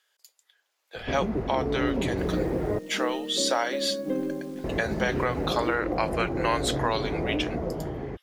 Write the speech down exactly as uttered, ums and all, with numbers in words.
The help author can control size and background color of a non-scrolling region.